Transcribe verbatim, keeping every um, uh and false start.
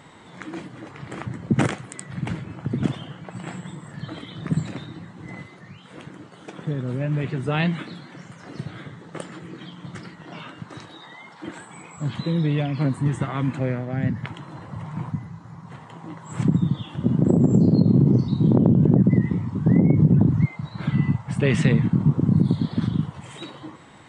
Okay, da werden welche sein. Dann springen wir hier einfach ins nächste Abenteuer rein. Stay safe.